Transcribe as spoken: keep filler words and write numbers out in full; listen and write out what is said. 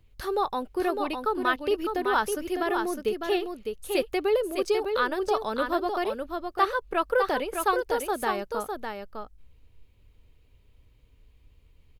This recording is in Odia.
ପ୍ରଥମ ଅଙ୍କୁରଗୁଡ଼ିକ ମାଟି ଭିତରୁ ଆସୁଥିବାର ମୁଁ ଦେଖେ, ସେତେବେଳେ ମୁଁ ଯେଉଁ ଆନନ୍ଦ ଅନୁଭବ କରେ, ତାହା ପ୍ରକୃତରେ ସନ୍ତୋଷଦାୟକ।